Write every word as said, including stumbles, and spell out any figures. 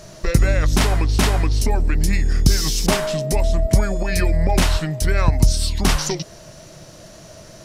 That ass stomach, stomach, serving heat. Hitting switches, busting three-wheel motion down the street. So